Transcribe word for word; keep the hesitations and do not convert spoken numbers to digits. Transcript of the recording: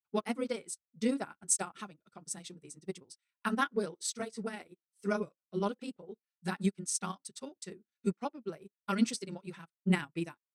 Whatever it is, do that and start having a conversation with these individuals. And that will straight away throw up a lot of people that you can start to talk to who probably are interested in what you have now, be that